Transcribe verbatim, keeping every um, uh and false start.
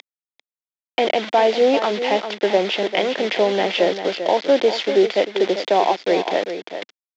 An advisory on pest prevention and control measures was also distributed to the store operators.